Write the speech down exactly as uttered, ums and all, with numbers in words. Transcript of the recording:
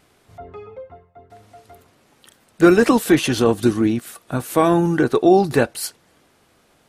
The little fishes of the reef are found at all depths.